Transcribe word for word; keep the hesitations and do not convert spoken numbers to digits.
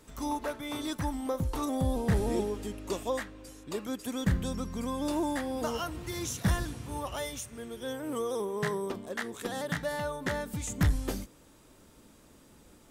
بابيلكم مفتوح اديتكوا حب اللي بتردوا بجروح ما عنديش قلب وعيش من غير روح قالوا خاربة وما فيش منه